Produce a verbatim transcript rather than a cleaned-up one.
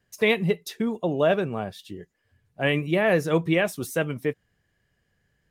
Stanton hit two eleven last year. I mean, yeah, his O P S was seven fifty.